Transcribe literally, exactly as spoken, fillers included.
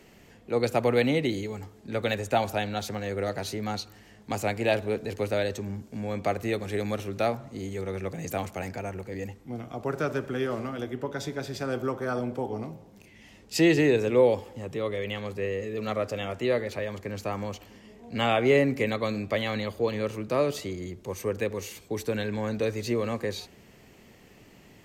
lo que está por venir y bueno, lo que necesitamos también una semana, yo creo, casi más, más tranquila después de haber hecho un, un buen partido, conseguir un buen resultado y yo creo que es lo que necesitamos para encarar lo que viene. Bueno, a puertas del playoff, ¿no? El equipo casi casi se ha desbloqueado un poco, ¿no? Sí, sí, desde luego. Ya te digo que veníamos de, de una racha negativa, que sabíamos que no estábamos nada bien, que no acompañaba ni el juego ni los resultados y por suerte, pues justo en el momento decisivo, ¿no? Que es